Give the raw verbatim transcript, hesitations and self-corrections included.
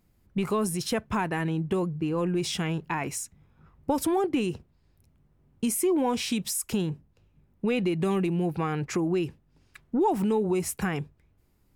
because the shepherd and him dog dey always shine eyes. But one day, e see one sheep skin wey they don remove and throw away. Wolf no waste time.